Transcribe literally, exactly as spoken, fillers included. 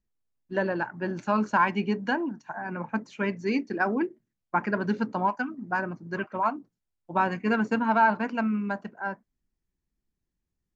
لا لا لا بالصلصه عادي جدا. انا بحط شويه زيت الاول، بعد كده بضيف الطماطم بعد ما تتضرب طبعا، وبعد كده بسيبها بقى لغايه لما تبقى